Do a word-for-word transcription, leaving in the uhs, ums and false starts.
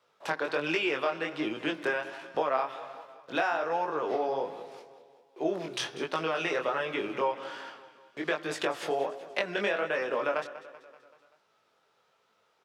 Tack att du är en levande Gud. Du är inte bara läror och ord, utan du är en levande Gud. Och vi ber att vi ska få ännu mer av dig idag. Lära